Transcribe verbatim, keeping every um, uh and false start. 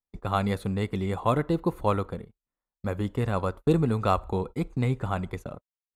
कहानियाँ सुनने के लिए हॉरर टेप को फॉलो करें। मैं वीके रावत फिर मिलूंगा आपको एक नई कहानी के साथ।